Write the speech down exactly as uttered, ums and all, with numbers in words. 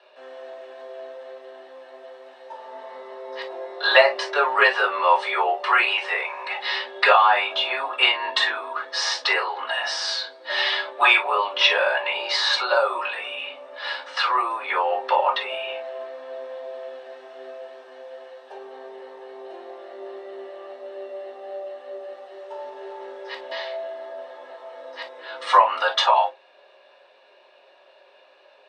Let the rhythm of your breathing guide you into stillness. We will journey slowly through your body. From the top,